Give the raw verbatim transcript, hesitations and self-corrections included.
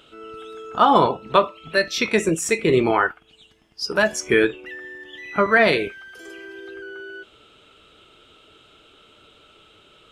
Oh, but that chick isn't sick anymore. So that's good. Hooray!